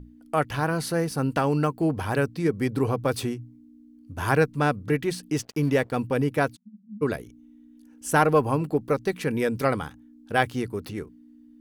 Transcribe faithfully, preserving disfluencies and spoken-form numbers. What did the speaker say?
अठार सय सन्ताउन्नको भारतीय विद्रोहपछि भारतमा ब्रिटिस इस्ट इन्डिया कम्पनीका लाई सार्वभौमको प्रत्यक्ष नियन्त्रणमा राखिएको थियो।